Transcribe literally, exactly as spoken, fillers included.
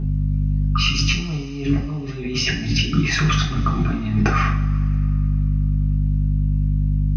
Система имеет много зависимостей и собственных компонентов.